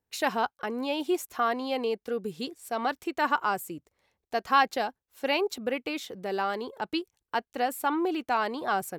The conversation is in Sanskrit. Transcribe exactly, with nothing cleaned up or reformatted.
क्षः अन्यैः स्थानीयनेतृभिः समर्थितः आसीत्, तथा च फ्रेञ्च् ब्रिटिश् दलानि अपि अत्र सम्मिलितानि आसन्।